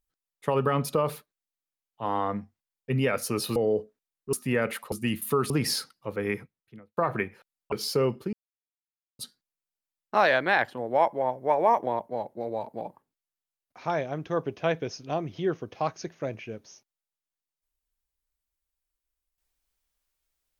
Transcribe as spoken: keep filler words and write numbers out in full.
Charlie Brown stuff. Um, and yeah, so this was all this theatrical, the first release of a Peanuts property. So please. Hi, I'm Max. Wah, wah, wah, wah, wah, wah, wah, wah, wah. Hi, I'm Torpid Typus, and I'm here for Toxic Friendships.